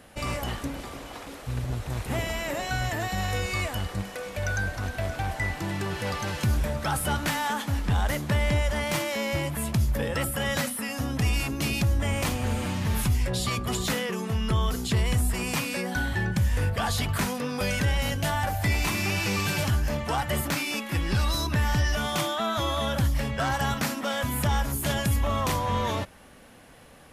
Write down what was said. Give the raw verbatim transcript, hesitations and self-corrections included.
Casa mea n-are pereți, ferestrele sunt dimineți și cu cerul în orice zi, ca și cum mâine n-ar fi. Poate-s mic în lumea lor, dar am învățat să zbor.